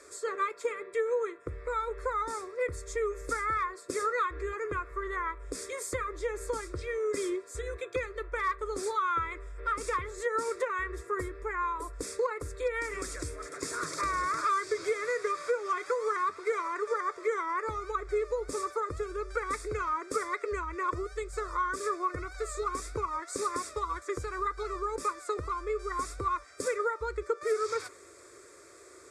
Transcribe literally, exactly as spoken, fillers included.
Said I can't do it. Oh, Carl, it's too fast. You're not good enough for that. You sound just like Judy, so you can get in the back of the line. I got zero dimes for you, pal. Let's get it. Uh, I'm beginning to feel like a rap god, rap god. All my people from the front to the back, nod, back nod. Now who thinks their arms are long enough to slap box, slap box? They said I rap like a robot, so call me rap box. Made to rap like a computer machine.